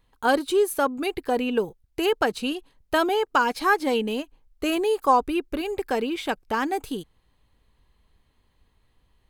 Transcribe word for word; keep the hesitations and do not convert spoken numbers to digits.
અરજી સબમિટ કરી લો તે પછી તમે પાછા જઈને તેની કૉપી પ્રિન્ટ કરી શકતા નથી.